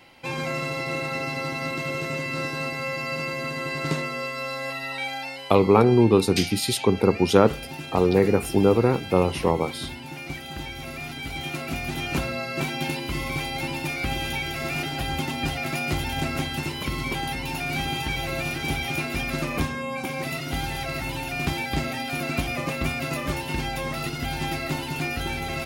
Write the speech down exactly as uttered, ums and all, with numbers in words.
El blanc nu dels edificis contraposat al negre fúnebre de les robes.